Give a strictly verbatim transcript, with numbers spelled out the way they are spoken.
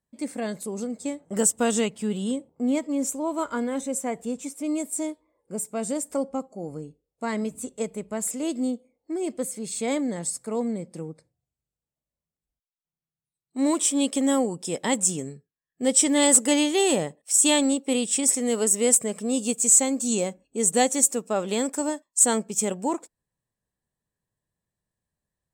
Этой француженке, госпоже Кюри, нет ни слова о нашей соотечественнице, госпоже Столпаковой. Памяти этой последней мы и посвящаем наш скромный труд. Мученики науки один. Начиная с Галилея, все они перечислены в известной книге Тиссандье, издательство Павленкова, Санкт-Петербург,